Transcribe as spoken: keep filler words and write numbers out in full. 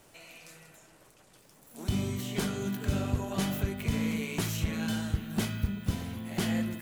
We should go on vacation and